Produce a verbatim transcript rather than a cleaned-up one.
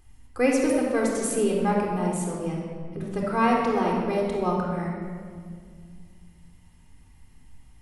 Grace was the first to see and recognize Sylvia, and with a cry of delight ran to welcome her.